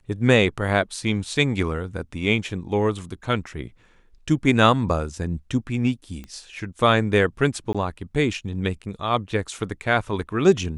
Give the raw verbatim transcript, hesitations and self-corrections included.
It may perhaps seem singular that the ancient lords of the country, Tupinambas and Tupiniquis, should find their principal occupation in making objects for the Catholic religion,